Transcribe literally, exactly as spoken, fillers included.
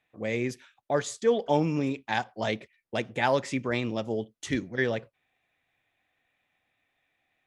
ways are still only at like like galaxy brain level two, where you're like,